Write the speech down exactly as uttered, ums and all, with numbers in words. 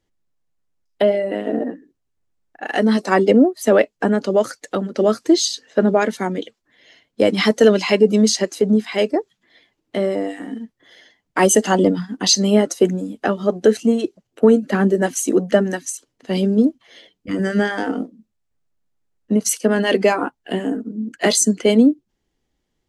آه، انا هتعلمه سواء انا طبخت او ما طبختش، فانا بعرف اعمله. يعني حتى لو الحاجة دي مش هتفيدني في حاجة، آه عايزة اتعلمها عشان هي هتفيدني او هتضيف لي بوينت عند نفسي قدام نفسي، فاهمني؟ يعني انا نفسي كمان ارجع آم، ارسم تاني.